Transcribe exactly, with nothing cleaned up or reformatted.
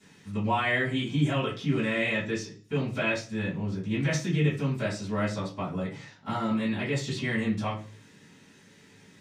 The Wire. He he held a Q and A at this film fest. What was it? The Investigative Film Fest is where I saw Spotlight. Um, and I guess just hearing him talk